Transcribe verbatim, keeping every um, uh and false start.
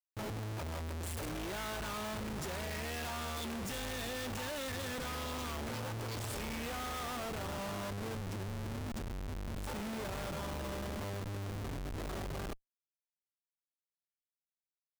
Siya Ram Jai Ram Jai Jai Ram, Siya Ram Siya Ram.